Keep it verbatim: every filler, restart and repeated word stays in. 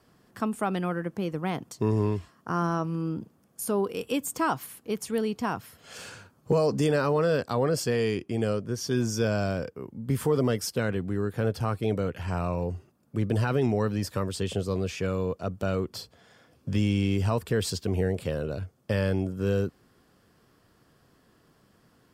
come from in order to pay the rent. Mm-hmm. Um, so it's tough. It's really tough. Well, Dina, I want to I want to say, you know, this is uh, before the mic started, we were kind of talking about how we've been having more of these conversations on the show about the healthcare system here in Canada and the